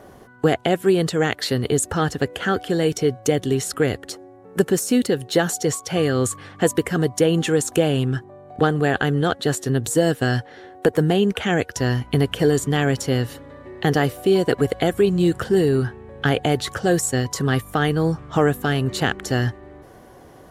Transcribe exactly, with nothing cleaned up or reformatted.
where every interaction is part of a calculated, deadly script. The pursuit of Justice Tales has become a dangerous game, one where I'm not just an observer, but the main character in a killer's narrative. And I fear that with every new clue, I edge closer to my final, horrifying chapter.